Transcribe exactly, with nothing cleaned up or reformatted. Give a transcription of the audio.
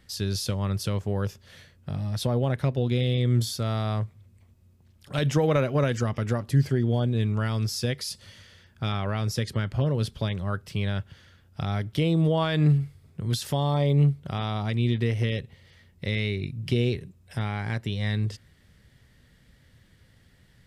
so on and so forth. Uh, so I won a couple games. Uh, I draw what I what I drop. I dropped two three one in round six. Uh, round six, my opponent was playing Arctina. Uh, game one, it was fine. Uh, I needed to hit a gate uh, at the end.